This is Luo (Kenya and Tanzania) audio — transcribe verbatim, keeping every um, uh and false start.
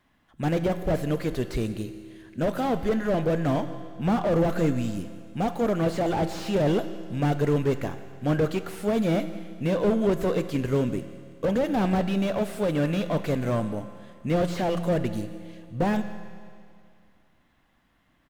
Mane jakwath noketo tenge. Nokawo pien rombo no ma orwako e wiye, ma koro nochal achiel mag rombe ka, mondo kik fwenye ne owuotho e kind rombe. Onge ng'ama dine ofwenyo ni ok en rombo, ne ochal kodgi. Bang'